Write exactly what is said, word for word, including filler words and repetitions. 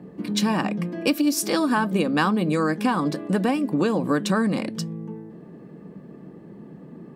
check. If you still have the amount in your account, the bank will return it.